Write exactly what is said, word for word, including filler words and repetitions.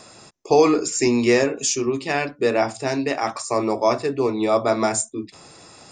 پول سینگر شروع کرد به رفتن به اقصی نقاط دنیا و مسدود